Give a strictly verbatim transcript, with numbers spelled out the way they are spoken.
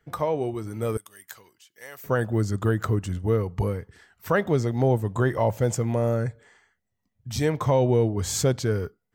Caldwell was another great coach, and Frank was a great coach as well. But Frank was a more of a great offensive mind. Jim Caldwell was such a